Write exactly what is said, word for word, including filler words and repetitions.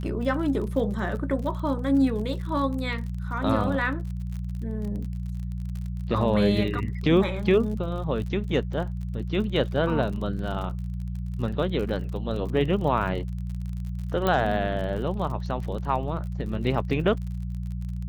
kiểu giống như chữ phồn thể của Trung Quốc hơn, nó nhiều nét hơn nha, khó à. nhớ lắm. Ừ. Hồi trước mẹ... trước hồi trước dịch á, hồi trước dịch á ờ. là mình là mình có dự định của mình cũng đi nước ngoài, tức là lúc mà học xong phổ thông á thì mình đi học tiếng Đức.